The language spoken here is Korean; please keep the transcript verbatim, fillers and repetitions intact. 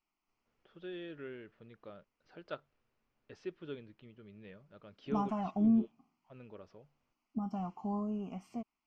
소재를 보니까 살짝 에스에프적인 느낌이 좀 있네요. 약간 기억을 맞아요. 엄, 지우고 하는 거라서. 맞아요. 거의 에스에프